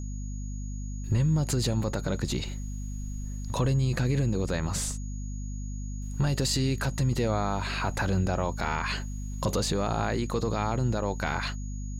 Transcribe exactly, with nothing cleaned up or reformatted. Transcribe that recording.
年末ジャンボ宝くじ、これに限るんでございます。毎年買ってみては当たるんだろうか、今年はいいことがあるんだろうか、